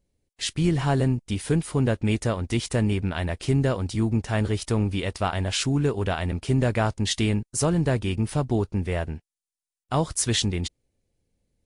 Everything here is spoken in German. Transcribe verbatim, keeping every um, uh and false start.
Spielhallen, die fünfhundert Meter und dichter neben einer Kinder- und Jugendeinrichtung wie etwa einer Schule oder einem Kindergarten stehen, sollen dagegen verboten werden. Auch zwischen den